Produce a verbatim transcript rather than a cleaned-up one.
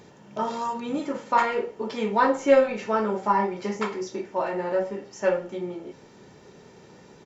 uh we need to find okay once here reach one oh five we just need to speak for another fif~ seventeen minute